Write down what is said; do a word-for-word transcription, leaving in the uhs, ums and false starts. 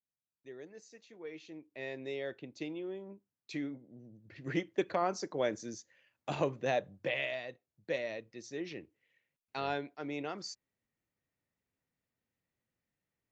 they're in this situation and they are continuing to reap the consequences of that bad, bad decision. Um, I mean, I'm